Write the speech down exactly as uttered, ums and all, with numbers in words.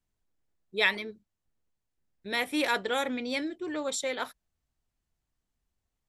يعني ما في اضرار من يمته اللي هو الشاي الاخضر.